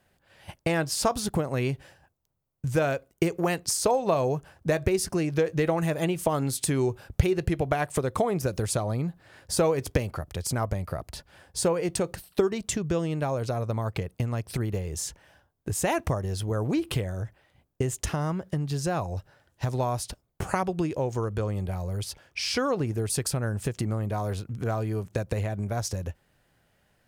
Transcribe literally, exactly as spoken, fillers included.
And subsequently, the it went so low that basically the, they don't have any funds to pay the people back for the coins that they're selling. So it's bankrupt. It's now bankrupt. So it took thirty-two billion dollars out of the market in like three days. The sad part is where we care is Tom and Gisele have lost probably over a billion dollars. Surely their six hundred fifty million dollars value of, that they had invested.